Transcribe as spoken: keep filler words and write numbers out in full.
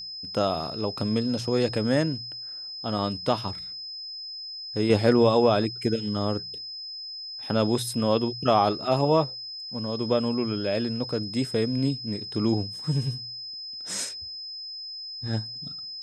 انت لو كملنا شوية كمان انا هنتحر. هي حلوة قوي عليك كده النهاردة. احنا بص نقعدوا بكرة على القهوة، ونقعدوا بقى نقولوا للعيال النكت دي، فاهمني، نقتلوهم.